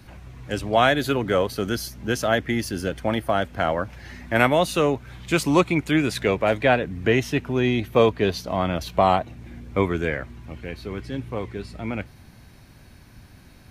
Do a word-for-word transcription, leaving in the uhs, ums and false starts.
as wide as it'll go. So this this eyepiece is at twenty-five power, and I'm also just looking through the scope. I've got it basically focused on a spot over there. Okay, so it's in focus. I'm gonna